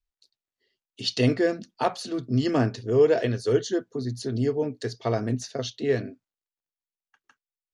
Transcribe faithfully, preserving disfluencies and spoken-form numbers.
Ich denke, absolut niemand würde eine solche Positionierung des Parlaments verstehen.